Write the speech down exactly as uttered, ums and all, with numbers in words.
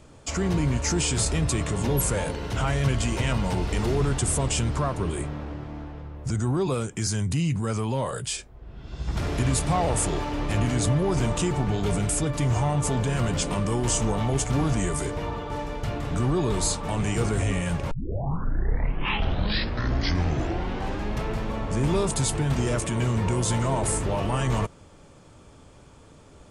Extremely nutritious intake of low-fat, high-energy ammo in order to function properly. The Gorilla is indeed rather large. It is powerful, and it is more than capable of inflicting harmful damage on those who are most worthy of it. Gorillas, on the other hand, they love to spend the afternoon dozing off while lying on a